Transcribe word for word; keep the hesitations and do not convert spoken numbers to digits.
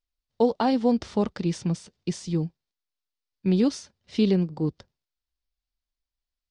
All I want for Christmas is you. Muse, Feeling Good.